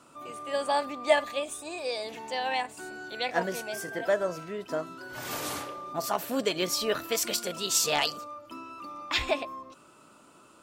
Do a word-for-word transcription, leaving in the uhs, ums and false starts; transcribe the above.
C'était dans un but bien précis et je te remercie. J'ai bien compris. Ah mais c'était pas dans ce but, hein. On s'en fout des lieux sûrs, fais ce que je te dis, chérie.